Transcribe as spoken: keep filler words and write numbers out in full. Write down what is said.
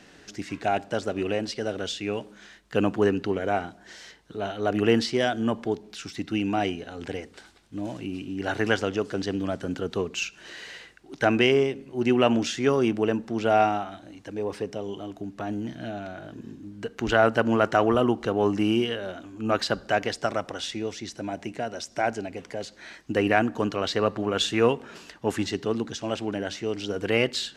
Justificar actes de violència, d'agressió, que no podem tolerar. La, la violència no pot substituir mai el dret, no? I, i les regles del joc que ens hem donat entre tots. També ho diu la moció i volem posar, i també ho ha fet el, el company, eh, posar damunt la taula el que vol dir eh, no acceptar aquesta repressió sistemàtica d'estats, en aquest cas d'Iran, contra la seva població, o fins i tot el que són les vulneracions de drets